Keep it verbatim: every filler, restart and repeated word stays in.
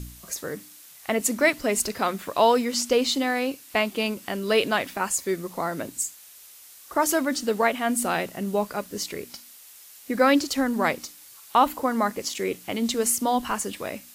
Oxford, and it's a great place to come for all your stationery, banking, and late-night fast food requirements. Cross over to the right-hand side and walk up the street. You're going to turn right, off Cornmarket Street and into a small passageway.